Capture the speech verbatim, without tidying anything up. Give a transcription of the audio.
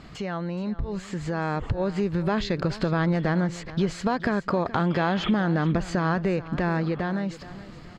Inicijalni impuls za poziv vašeg gostovanja danas je svakako angažman ambasade da jedanaest